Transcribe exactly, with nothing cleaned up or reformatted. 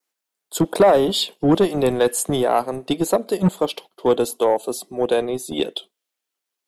Zugleich wurde in den letzten Jahren die gesamte Infrastruktur des Dorfes modernisiert.